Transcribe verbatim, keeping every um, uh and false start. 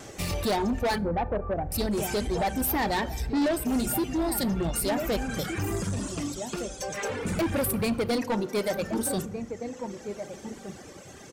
que aun cuando la corporación esté privatizada, los municipios no se afecten. El presidente del Comité de Recursos